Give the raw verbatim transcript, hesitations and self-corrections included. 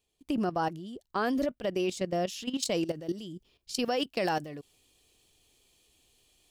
ಅಂತಿಮವಾಗಿ ಆಂಧ್ರಪ್ರದೇಶದ ಶ್ರೀಶೈಲದಲ್ಲಿ ಶಿವೈಕ್ಯಳಾದಳು.